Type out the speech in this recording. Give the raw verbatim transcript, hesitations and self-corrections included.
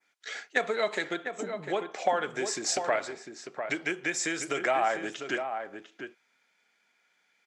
Yeah, but okay, but, yeah, but okay, what but part of this is surprising? This is surprising. Th- th- this is this, the guy this that, the that, guy that, that